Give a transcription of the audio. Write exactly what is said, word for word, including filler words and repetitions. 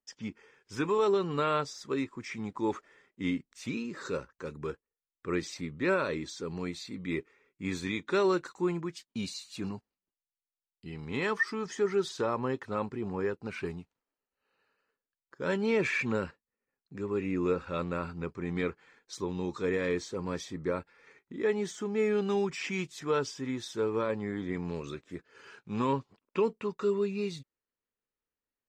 забывала нас, своих учеников, и тихо, как бы про себя и самой себе, изрекала какую-нибудь истину, имевшую все же самое к нам прямое отношение. «Конечно, — говорила она, например, словно укоряя сама себя, — я не сумею научить вас рисованию или музыке, но тот, у кого есть